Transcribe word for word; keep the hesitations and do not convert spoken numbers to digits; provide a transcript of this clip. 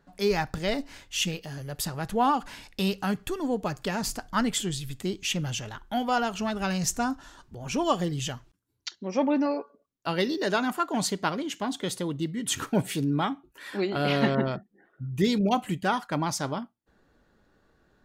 et après chez euh, l'Observatoire et un tout nouveau podcast en exclusivité chez Magellan. On va la rejoindre à l'instant. Bonjour Aurélie Jean. Bonjour Bruno. Aurélie, la dernière fois qu'on s'est parlé, je pense que c'était au début du confinement. Oui. Euh, des mois plus tard, comment ça va?